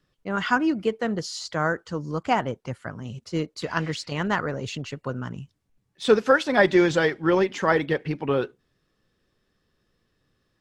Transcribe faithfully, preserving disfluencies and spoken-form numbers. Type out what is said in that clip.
you know, how do you get them to start to look at it differently, to, to understand that relationship with money? So the first thing I do is I really try to get people to